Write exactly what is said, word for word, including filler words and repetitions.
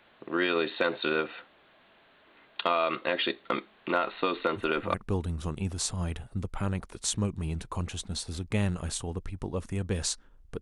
really sensitive. Um, actually, I'm not so sensitive. Black buildings on either side, and the panic that smote me into consciousness as again I saw the people of the abyss, but